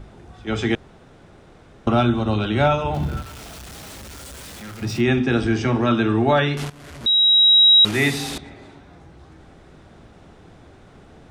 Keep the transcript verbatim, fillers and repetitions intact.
Señor secretario Álvaro Delgado, señor presidente de la Asociación Rural del Uruguay,